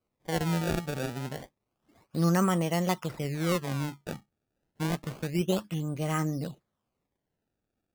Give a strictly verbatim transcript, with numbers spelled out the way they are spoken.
términos de la vida, en una manera en la que se vive bonito, en la que se vive en grande.